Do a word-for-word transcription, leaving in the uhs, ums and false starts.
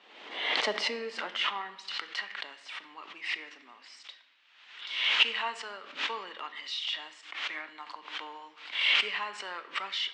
Tattoos are charms to protect us from what we fear the most. He has a bullet on his chest, bare-knuckled bull. He has a rush